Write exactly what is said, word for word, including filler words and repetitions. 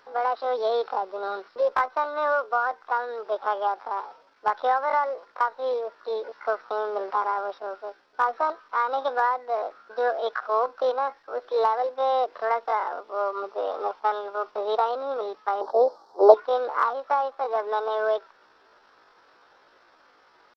बड़ा शो यही था जुनून। फंक्शन में वो बहुत कम देखा गया था, बाकी ओवरऑल काफी उसकी उसको फेम मिलता रहा वो शो पे। फंक्शन आने के बाद जो एक होप थी ना, उस लेवल पे थोड़ा सा वो मुझे नेशनल वो पजीराई नहीं मिल पाई थी, लेकिन आहिस्ता आहिस्ता जब मैंने वो एक